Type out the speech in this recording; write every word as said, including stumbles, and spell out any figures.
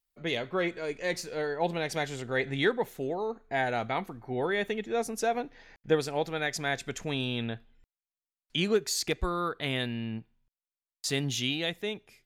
but yeah, great. Like X or Ultimate X matches are great. The year before at uh, Bound for Glory, I think in two thousand seven, there was an Ultimate X match between Elix Skipper and Senji, I think.